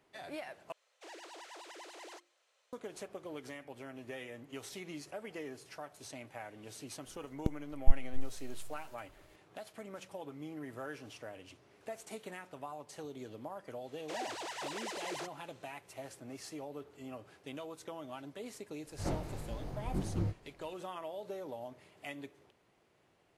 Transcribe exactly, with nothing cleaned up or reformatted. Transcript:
Yeah. yeah. Look at a typical example during the day, and you'll see these, every day this chart's the same pattern. You'll see some sort of movement in the morning, and then you'll see this flat line. That's pretty much called a mean reversion strategy. That's taking out the volatility of the market all day long. And these guys know how to back test, and they see all the, you know, they know what's going on, and basically it's a self-fulfilling prophecy. It goes on all day long, and the